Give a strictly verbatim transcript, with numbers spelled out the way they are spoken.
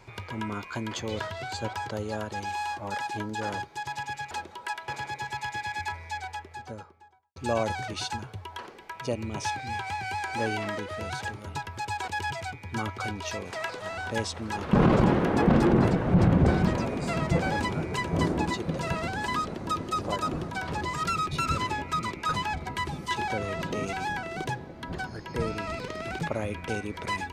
तो माखन चोर सब तैयार है और enjoy the Lord Krishna Janmashtami Dahi Handi festival. माखन चोर best चितड़े dairy dairy pride dairy brand.